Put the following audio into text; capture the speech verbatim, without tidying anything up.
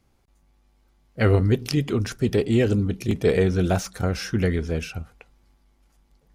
Er war Mitglied und später Ehrenmitglied der Else Lasker Schülergesellschaft.